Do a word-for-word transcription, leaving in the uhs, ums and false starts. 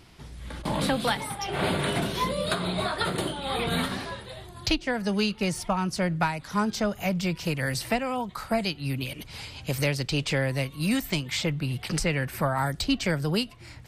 So blessed. Teacher of the Week is sponsored by Concho Educators Federal Credit Union. If there's a teacher that you think should be considered for our Teacher of the Week,